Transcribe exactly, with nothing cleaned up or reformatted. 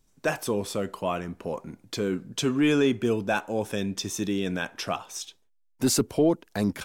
That's also quite important to, to really build that authenticity and that trust. The support and